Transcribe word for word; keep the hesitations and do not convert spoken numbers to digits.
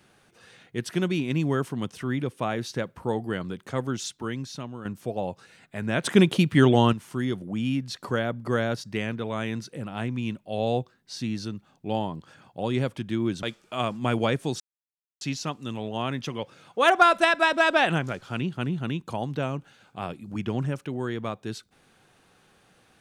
It's going to be anywhere from a three to five step program that covers spring, summer, and fall, and that's going to keep your lawn free of weeds, crabgrass, dandelions, and I mean all season long. All you have to do is, like, uh, my wife will see something in the lawn, and she'll go, "What about that, blah, blah, blah?" And I'm like, honey, honey, honey, calm down. Uh, we don't have to worry about this.